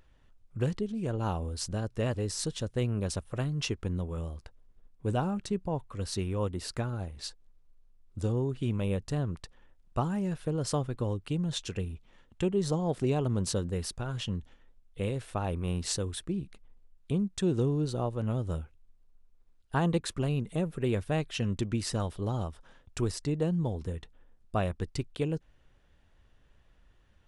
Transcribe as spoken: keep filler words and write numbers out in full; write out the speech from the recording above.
readily allows that there is such a thing as a friendship in the world, without hypocrisy or disguise, though he may attempt, by a philosophical chemistry, to resolve the elements of this passion, if I may so speak, into those of another, and explain every affection to be self-love, twisted and moulded by a particular